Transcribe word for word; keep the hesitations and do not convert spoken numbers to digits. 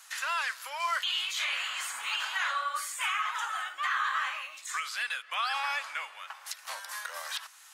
Time for E J's Vino Saturday Night. Presented by no one. Oh my gosh.